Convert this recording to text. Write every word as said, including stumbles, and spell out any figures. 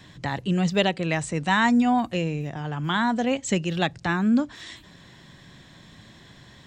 Y no es verdad que le hace daño eh, a la madre seguir lactando.